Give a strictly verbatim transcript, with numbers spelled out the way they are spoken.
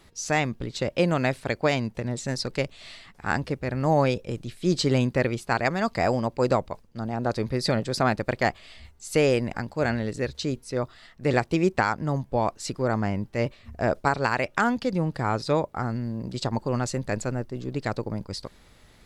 semplice e non è frequente, nel senso che anche per noi è difficile intervistare, a meno che uno poi dopo non è andato in pensione, giustamente, perché se è ancora nell'esercizio dell'attività non può sicuramente eh, parlare anche di un caso um, diciamo con una sentenza andata in giudicato come in questo.